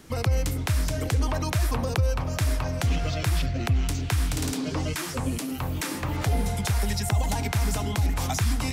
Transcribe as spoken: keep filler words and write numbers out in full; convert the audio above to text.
My baby, don't ever run away from my baby. You chocolate, just how I like it, promise I won't bite it. I see you get